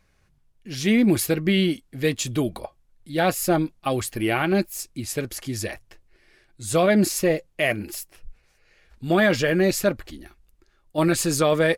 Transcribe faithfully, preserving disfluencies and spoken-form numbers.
Živim u Srbiji već dugo. Ja sam Austrijanac i srpski zet. Zovem se Ernst. Moja žena je Srpkinja. Ona se zove